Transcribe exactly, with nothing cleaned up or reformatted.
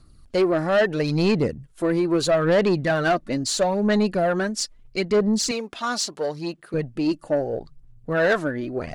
They were hardly needed, for he was already done up in so many garments, it didn't seem possible he could be cold wherever he went.